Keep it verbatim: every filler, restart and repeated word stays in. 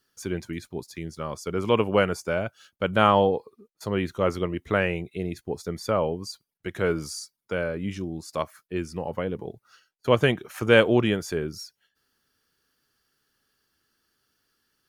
into esports teams now. So there's a lot of awareness there. But now some of these guys are going to be playing in esports themselves because their usual stuff is not available. So I think for their audiences,